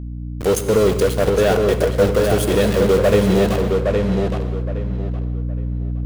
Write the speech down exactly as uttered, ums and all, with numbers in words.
Bosporo itsasartea eta sortu ziren Europaren muga.